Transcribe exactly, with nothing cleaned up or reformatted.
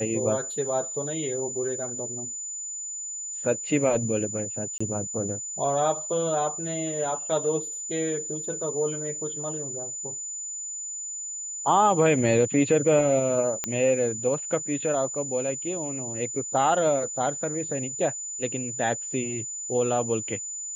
सही तो बात। अच्छी बात तो नहीं है वो बुरे काम करना। सच्ची बात बोले भाई, सच्ची बात बोले। और आप आपने आपका दोस्त के फ्यूचर का गोल में कुछ मालूम होगा आपको? हाँ भाई, मेरे फ्यूचर का, मेरे दोस्त का फ्यूचर आपको बोला कि उन्होंने एक कार कार सर्विस है नहीं क्या, लेकिन टैक्सी, ओला बोल के।